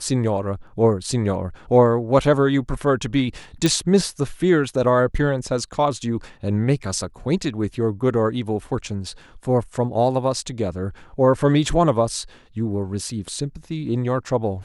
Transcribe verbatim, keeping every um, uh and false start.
Signora, or Signor, or whatever you prefer to be, dismiss the fears that our appearance has caused you, and make us acquainted with your good or evil fortunes, for from all of us together, or from each one of us, you will receive sympathy in your trouble.